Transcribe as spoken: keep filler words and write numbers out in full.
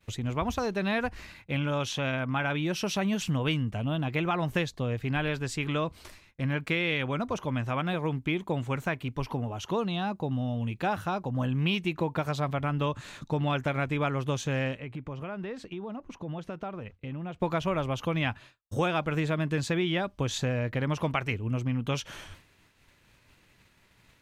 Si nos vamos a detener en los eh, maravillosos años noventa, ¿no? En aquel baloncesto de finales de siglo en el que, bueno, pues comenzaban a irrumpir con fuerza equipos como Baskonia, como Unicaja, como el mítico Caja San Fernando como alternativa a los dos eh, equipos grandes. Y bueno, pues como esta tarde, en unas pocas horas, Baskonia juega precisamente en Sevilla, pues eh, queremos compartir unos minutos